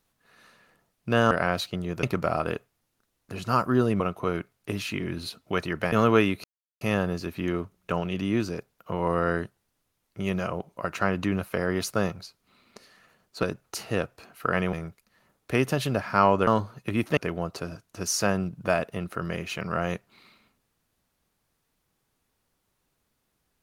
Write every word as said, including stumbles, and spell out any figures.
Now, they're asking you to think about it. There's not really, quote unquote, issues with your bank. The only way you can is if you don't need to use it or, you know, are trying to do nefarious things. So a tip for anyone, pay attention to how they're, well, if you think they want to, to send that information, right?